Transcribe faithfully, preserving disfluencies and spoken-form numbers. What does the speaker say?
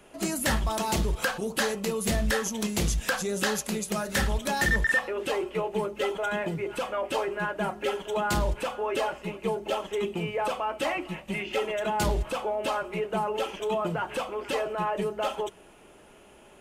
Desamparado, porque Deus é meu juiz, Jesus Cristo advogado. Eu sei que eu botei pra F, não foi nada pessoal. Foi assim que eu consegui a patente de general, com uma vida luxuosa no cenário da